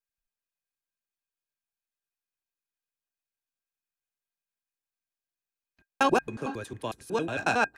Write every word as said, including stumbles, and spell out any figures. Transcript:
Welcome to